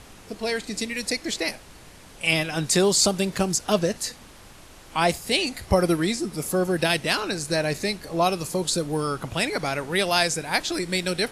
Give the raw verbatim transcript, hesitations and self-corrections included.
the players continue to take their stand. And until something comes of it, I think part of the reason the fervor died down is that I think a lot of the folks that were complaining about it realized that actually it made no difference.